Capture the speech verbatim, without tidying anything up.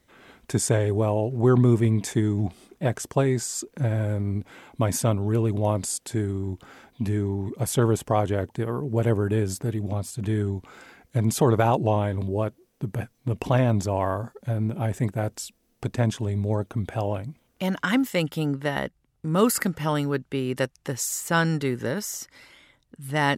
to say, well, we're moving to X place and my son really wants to do a service project or whatever it is that he wants to do, and sort of outline what the the plans are. And I think that's potentially more compelling. And I'm thinking that most compelling would be that the son do this, that